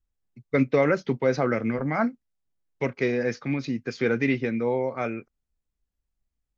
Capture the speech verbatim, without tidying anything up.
Cuando tú hablas, tú puedes hablar normal porque es como si te estuvieras dirigiendo al,